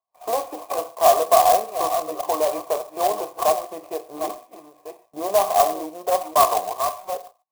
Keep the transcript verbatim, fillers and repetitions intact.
Flüssigkristalle beeinflussen die Polarisation des transmittierten Lichts je nach anliegender Spannung und Aspekt.